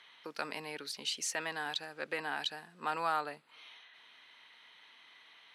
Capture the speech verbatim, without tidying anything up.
Jsou tam i nejrůznější semináře, webináře, manuály.